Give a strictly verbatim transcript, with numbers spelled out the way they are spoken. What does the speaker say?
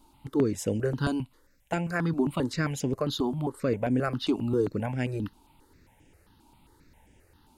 tuổi sống đơn thân, tăng hai mươi bốn phần trăm so với con số một phẩy ba mươi lăm triệu người của năm hai nghìn